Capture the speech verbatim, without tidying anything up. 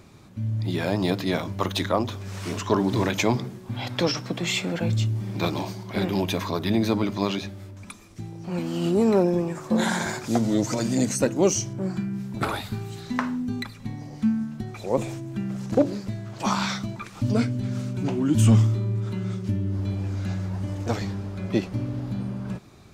Я? Нет, я практикант. Ну, скоро буду врачом. Я тоже будущий врач. Да ну, а я думал, тебя в холодильник забыли положить. Ой, не, не надо меня в холодильник. Не будем в холодильник встать, можешь? А. Давай. Вот. Опа. На, на улицу. Давай, пей.